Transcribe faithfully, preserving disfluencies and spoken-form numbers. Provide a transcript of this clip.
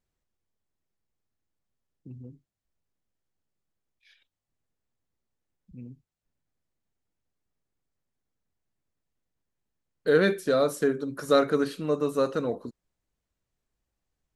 Hı hı. Hı. Evet ya, sevdim. Kız arkadaşımla da zaten okul.